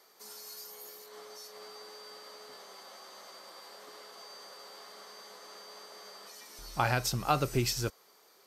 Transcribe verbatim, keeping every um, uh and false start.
I had some other pieces of